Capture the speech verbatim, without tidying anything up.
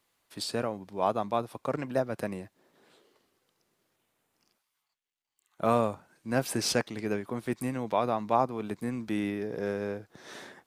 في الشارع وبعاد عن بعض، فكرني بلعبة تانية. اه، نفس الشكل كده، بيكون في اتنين وبعاد عن بعض، والاتنين بي آه